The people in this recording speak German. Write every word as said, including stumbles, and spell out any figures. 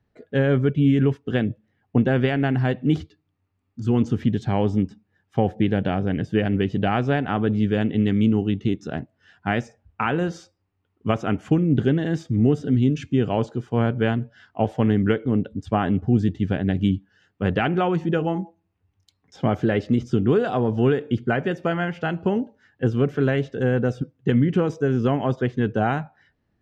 äh, wird die Luft brennen. Und da werden dann halt nicht so und so viele tausend VfBler da sein. Es werden welche da sein, aber die werden in der Minorität sein. Heißt, alles, was an Pfunden drin ist, muss im Hinspiel rausgefeuert werden, auch von den Blöcken und zwar in positiver Energie. Weil dann glaube ich wiederum, zwar vielleicht nicht zu null, aber wohl, ich bleibe jetzt bei meinem Standpunkt, es wird vielleicht äh, das, der Mythos der Saison ausgerechnet da